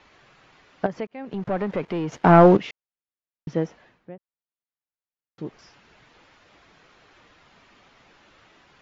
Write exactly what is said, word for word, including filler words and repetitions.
A second important factor is how users tools.